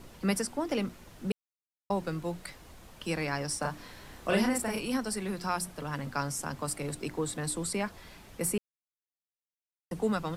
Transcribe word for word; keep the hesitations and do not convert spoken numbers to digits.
Mä itse asiassa kuuntelin Open Book-kirjaa, jossa oli hänestä ihan tosi lyhyt haastattelu hänen kanssaan, koskee just ikuisuuden susia. Ja siinä kummempaa,